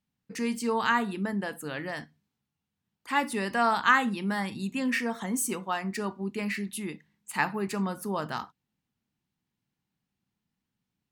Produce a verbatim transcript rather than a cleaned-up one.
追究阿姨们的责任。他觉得阿姨们一定是很喜欢这部电视剧才会这么做的。